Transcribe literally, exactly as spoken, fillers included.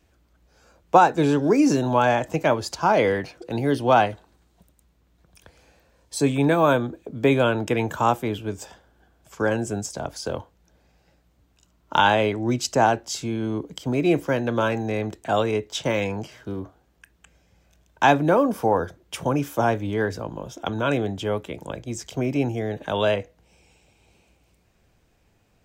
But there's a reason why I think I was tired, and here's why. So you know I'm big on getting coffees with friends and stuff, so I reached out to a comedian friend of mine named Elliot Chang, who I've known for twenty-five years almost. I'm not even joking. Like, he's a comedian here in L A.